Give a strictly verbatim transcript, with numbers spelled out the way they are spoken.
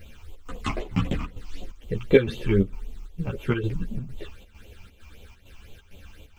It goes through that first